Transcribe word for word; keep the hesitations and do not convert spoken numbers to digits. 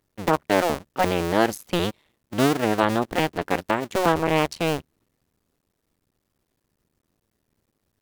ડોક્ટરો અને નર્સથી દૂર રહેવાનો પ્રયત્ન કરતા જોવા મળ્યા છે.